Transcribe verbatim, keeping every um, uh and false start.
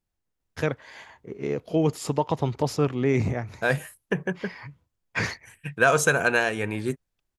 خير. إيه، قوة الصداقة تنتصر ليه يعني؟ لا بس انا انا يعني جيت